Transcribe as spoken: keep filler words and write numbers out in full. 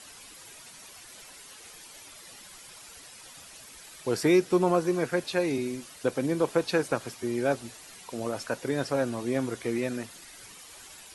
Pues sí, tú nomás dime fecha y dependiendo fecha es la festividad, como las Catrinas ahora en noviembre que viene.